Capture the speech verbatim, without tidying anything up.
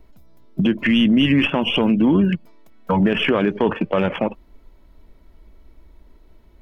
depuis mille huit cent soixante-douze. Donc bien sûr, à l'époque, c'est pas la France